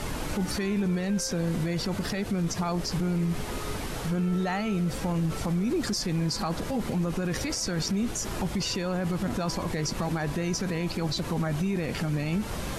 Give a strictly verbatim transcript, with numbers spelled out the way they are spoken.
voor vele mensen, weet je, op een gegeven moment houdt hun, hun lijn van familiegeschiedenis houdt op. Omdat de registers niet officieel hebben verteld van oké, okay, ze komen uit deze regio of ze komen uit die regio. Nee,